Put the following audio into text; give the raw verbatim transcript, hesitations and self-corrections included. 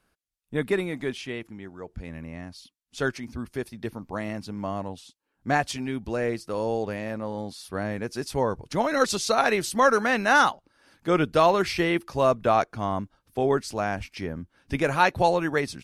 You know, getting a good shave can be a real pain in the ass. Searching through fifty different brands and models, matching new blades to old handles, right? It's it's horrible. Join our society of smarter men now. Go to dollarshaveclub.com forward slash Jim to get high-quality razors,